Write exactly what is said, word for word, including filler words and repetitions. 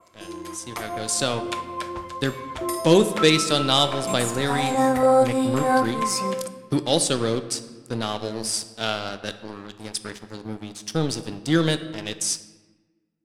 And let's see how it goes. So, they're both based on novels by Larry McMurtry, who also wrote the novels uh, that were the inspiration for the movie Terms of Endearment, and it's